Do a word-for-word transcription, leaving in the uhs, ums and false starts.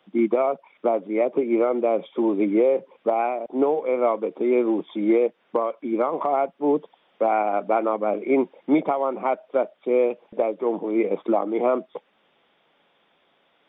دیدار وضعیت ایران در سوریه و نوع رابطه روسیه با ایران خواهد بود و بنابراین میتوان حد زد که در جمهوری اسلامی هم